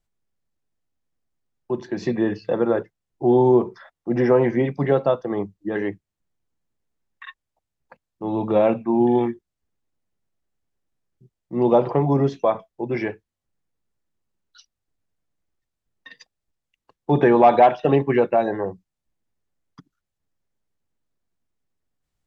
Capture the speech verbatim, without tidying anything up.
Putz, esqueci deles, é verdade. O, o de Joinville podia estar também, viajei. No lugar do. No lugar do Canguru, Spa, ou do G. Puta, e o Lagarto também podia estar, né, meu?